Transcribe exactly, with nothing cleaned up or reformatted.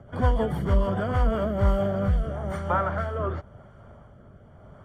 افتادم من حلال